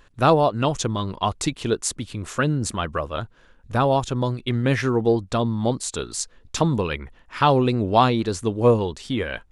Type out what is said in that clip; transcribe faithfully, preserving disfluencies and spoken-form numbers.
Thou art not among articulate speaking friends, my brother. Thou art among immeasurable dumb monsters, tumbling, howling wide as the world here.